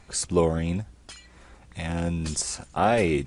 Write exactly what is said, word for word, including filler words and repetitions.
exploring, and I